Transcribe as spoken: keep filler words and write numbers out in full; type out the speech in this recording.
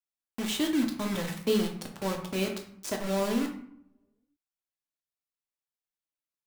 You shouldn't underfeed the poor kid, said Molly.